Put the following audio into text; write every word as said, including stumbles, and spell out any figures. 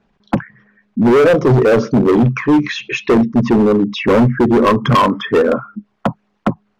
Während des Ersten Weltkriegs stellten sie Munition für die Entente her.